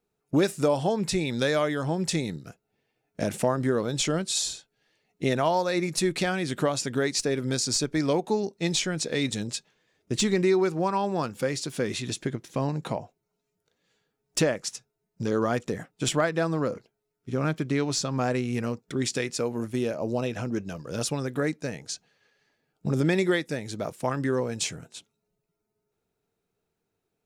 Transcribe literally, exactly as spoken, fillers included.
with the home team. They are your home team at Farm Bureau Insurance. In all eighty-two counties across the great state of Mississippi, local insurance agents that you can deal with one-on-one, face-to-face. You just pick up the phone and call. Text. They're right there. Just right down the road. You don't have to deal with somebody, you know, three states over via a one eight hundred number. That's one of the great things. One of the many great things about Farm Bureau Insurance.